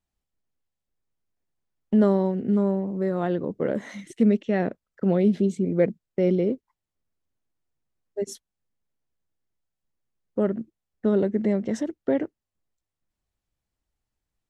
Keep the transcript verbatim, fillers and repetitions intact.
No, no veo algo, pero es que me queda como difícil ver tele, pues por todo lo que tengo que hacer, pero